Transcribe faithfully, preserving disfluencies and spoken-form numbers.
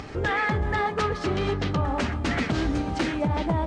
만나고 싶어